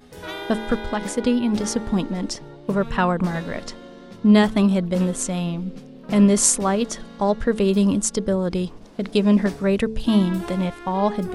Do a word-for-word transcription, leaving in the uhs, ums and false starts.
Of perplexity and disappointment overpowered Margaret. Nothing had been the same, and this slight, all-pervading instability had given her greater pain than if all had been